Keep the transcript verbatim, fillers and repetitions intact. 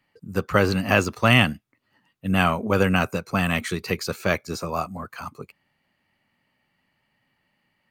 the president has a plan. And now whether or not that plan actually takes effect is a lot more complicated.